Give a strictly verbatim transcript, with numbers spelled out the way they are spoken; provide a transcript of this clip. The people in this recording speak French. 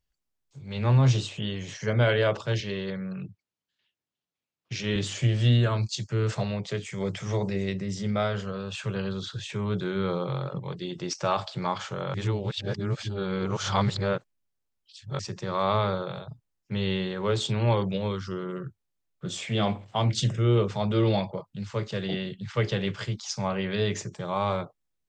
Mais non, non, j'y suis, je suis jamais allé. Après, j'ai, j'ai suivi un petit peu, enfin, bon, tu sais, tu vois toujours des, des images euh, sur les réseaux sociaux de euh, bon, des, des stars qui marchent euh, les jours de l'eau, euh, l'eau charme, et cetera euh, Mais ouais, sinon, euh, bon, euh, je, je suis un, un petit peu, enfin, de loin, quoi. Une fois qu'il y a les, une fois qu'il y a les prix qui sont arrivés, et cetera